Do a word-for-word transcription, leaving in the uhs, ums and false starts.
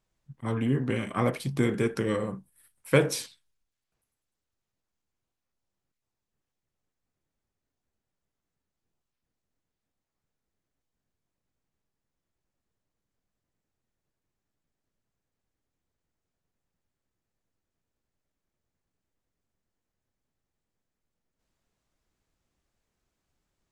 a lieu, ben, a l'habitude d'être euh, faite.